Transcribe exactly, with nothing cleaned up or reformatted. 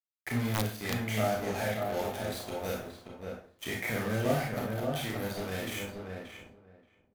Community and tribal headquarters for the Jicarilla Reservation.